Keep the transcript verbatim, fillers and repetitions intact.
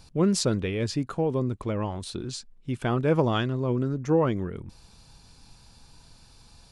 One Sunday, as he called on the Clarences, he found Eveline alone in the drawing-room.